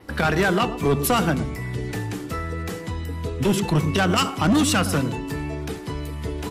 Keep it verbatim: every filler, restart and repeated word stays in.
कार्याला प्रोत्साहन, दुष्कृत्याला अनुशासन,